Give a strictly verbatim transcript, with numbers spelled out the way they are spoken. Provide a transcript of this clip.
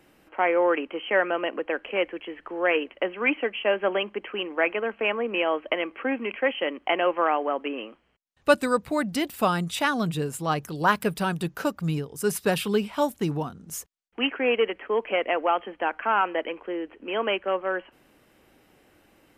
priority to share a moment with their kids, which is great, as research shows a link between regular family meals and improved nutrition and overall well-being. But the report did find challenges like lack of time to cook meals, especially healthy ones. We created a toolkit at Welch's dot com that includes meal makeovers,